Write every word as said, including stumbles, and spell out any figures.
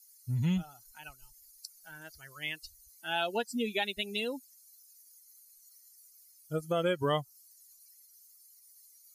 Mm-hmm. Uh, I don't know. Uh, that's my rant. Uh, what's new? You got anything new? That's about it, bro.